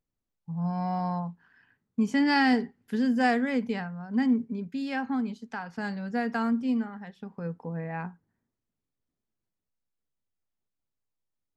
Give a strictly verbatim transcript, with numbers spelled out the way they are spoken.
哦，你现在不是在瑞典吗？那你你毕业后你是打算留在当地呢，还是回国呀？